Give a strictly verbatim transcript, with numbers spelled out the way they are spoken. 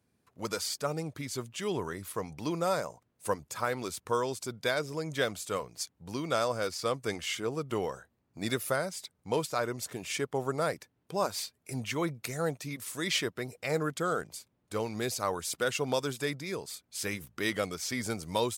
with a stunning piece of jewelry from Blue Nile. From timeless pearls to dazzling gemstones, Blue Nile has something she'll adore. Need it fast? Most items can ship overnight. Plus, enjoy guaranteed free shipping and returns. Don't miss our special Mother's Day deals. Save big on the season's most